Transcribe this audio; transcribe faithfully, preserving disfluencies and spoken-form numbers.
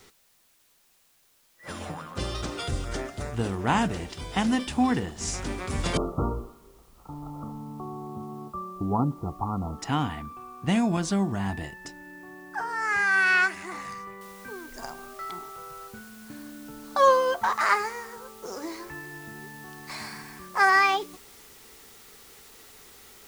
The Rabbit and the Tortoise. Once upon a time, there was a rabbit. I